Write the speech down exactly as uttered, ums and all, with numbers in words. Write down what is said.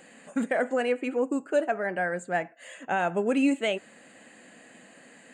There are plenty of people who could have earned our respect. Uh, but what do you think?